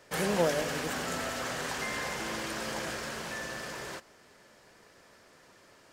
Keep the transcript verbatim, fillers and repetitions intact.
된 거예요.